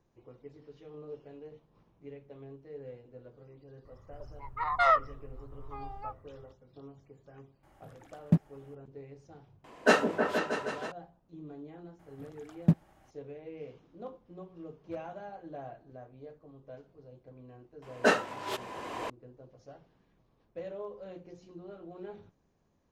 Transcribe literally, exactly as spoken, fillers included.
En cualquier situación no depende directamente de, de la provincia de Pastaza, es que nosotros somos parte de las personas que están afectadas, pues durante esa temporada y mañana hasta el mediodía se ve, no, no bloqueada la, la vía como tal, pues hay caminantes de ahí que intentan pasar, pero eh, que sin duda alguna